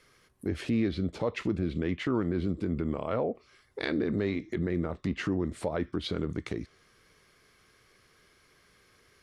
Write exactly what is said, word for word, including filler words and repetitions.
if he is in touch with his nature and isn't in denial, and it may, it may not be true in five percent of the cases.